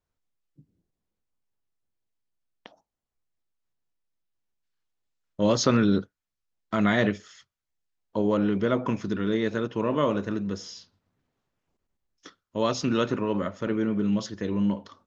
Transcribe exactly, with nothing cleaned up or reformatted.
هو اصلا ال... انا عارف. هو اللي بيلعب كونفدرالية تالت ورابع ولا تالت بس؟ هو اصلا دلوقتي الرابع، فرق بينه وبين المصري تقريبا نقطة.